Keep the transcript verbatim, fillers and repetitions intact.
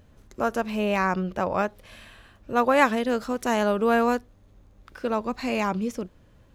เราจะพยายามแต่ว่าเราก็อยากให้เธอเข้าใจเราด้วยว่าคือเราก็พยายามที่สุด